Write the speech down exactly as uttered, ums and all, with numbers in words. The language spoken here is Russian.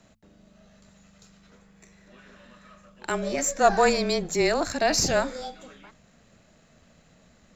а мне с тобой иметь дело хорошо